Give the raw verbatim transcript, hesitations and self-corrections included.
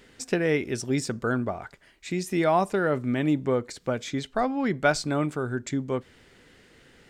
Today is Lisa Birnbach. She's the author of many books, but she's probably best known for her two books,